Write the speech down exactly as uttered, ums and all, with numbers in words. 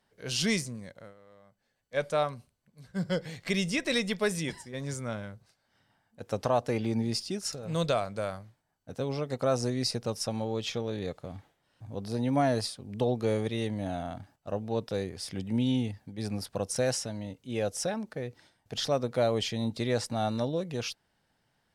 Жизнь э, — это кредит или депозит? Я не знаю. Это трата или инвестиция? Ну да, да. Это уже как раз зависит от самого человека. Вот занимаясь долгое время работой с людьми, бизнес-процессами и оценкой, пришла такая очень интересная аналогия, что